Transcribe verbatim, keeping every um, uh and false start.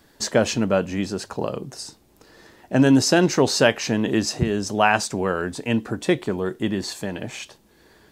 discussion about Jesus' clothes. And then the central section is his last words. In particular, it is finished.